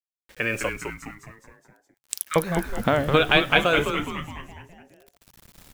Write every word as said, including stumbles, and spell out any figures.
and then something. Okay. All right. But I, I thought it was.